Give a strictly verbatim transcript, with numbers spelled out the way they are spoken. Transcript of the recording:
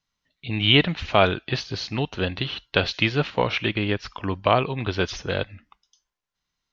In jedem Fall ist es notwendig, dass diese Vorschläge jetzt global umgesetzt werden.